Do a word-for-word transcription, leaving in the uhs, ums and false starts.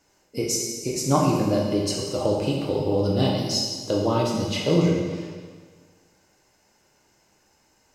It's it's not even that they took the whole people or the men, it's the wives and the children.